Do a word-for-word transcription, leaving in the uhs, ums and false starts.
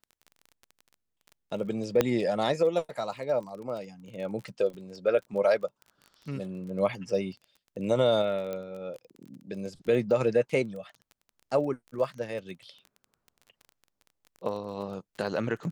انا بالنسبه لي انا عايز اقول لك على حاجه، معلومه يعني هي ممكن تبقى بالنسبه لك مرعبه مم. من من واحد زي ان انا بالنسبه لي الظهر ده تاني واحده، اول واحده هي الرجل. اه بتاع الامريكان